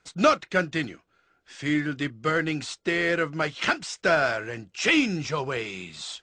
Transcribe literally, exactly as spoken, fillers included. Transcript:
not continue. Feel the burning stare of my hamster and change your ways.